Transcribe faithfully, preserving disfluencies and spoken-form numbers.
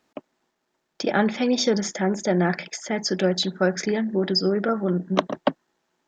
Die anfängliche Distanz der Nachkriegszeit zu deutschen Volksliedern wurde so überwunden.